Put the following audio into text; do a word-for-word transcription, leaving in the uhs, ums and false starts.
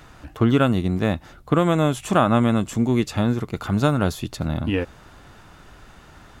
돌리라는 얘기인데 그러면은 수출 안 하면은 중국이 자연스럽게 감산을 할 수 있잖아요. 예.